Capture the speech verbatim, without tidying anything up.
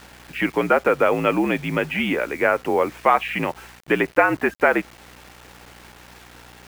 circondata da un alone di magia legato al fascino delle tante stare